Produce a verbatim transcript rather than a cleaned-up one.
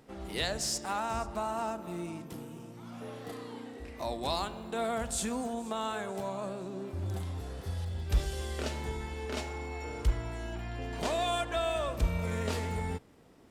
Yes, I bow me knee, a wonder to my world. Oh no.